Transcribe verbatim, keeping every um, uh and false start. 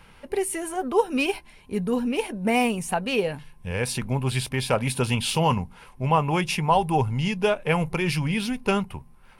Você precisa dormir e dormir bem, sabia? É, segundo os especialistas em sono, uma noite mal dormida é um prejuízo e tanto.